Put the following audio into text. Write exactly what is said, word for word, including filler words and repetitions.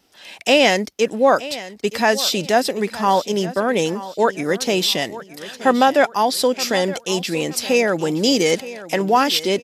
And it worked because she doesn't recall any burning or irritation. Her mother also trimmed Adrian's hair when needed and washed it